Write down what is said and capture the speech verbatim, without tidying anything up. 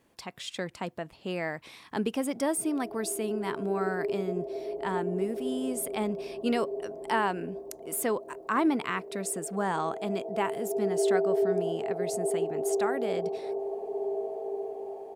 texture type of hair, um, because it does seem like we're seeing that more in uh, movies. And, you know, um, so I'm an actress as well, and it, that has been a struggle for me ever since I even started